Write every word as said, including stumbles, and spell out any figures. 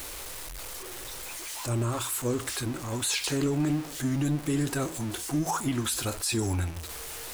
Danach folgten Ausstellungen, Bühnenbilder und Buchillustrationen.